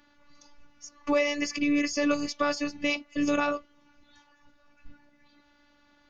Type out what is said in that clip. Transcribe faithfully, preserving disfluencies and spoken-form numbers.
Pueden describirse los espacios de El Dorado.